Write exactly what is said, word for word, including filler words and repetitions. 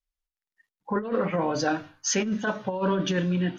Color rosa, senza poro germinativo.